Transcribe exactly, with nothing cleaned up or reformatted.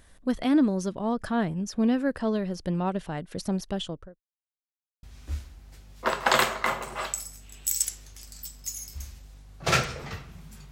With animals of all kinds, whenever color has been modified for some special purpose.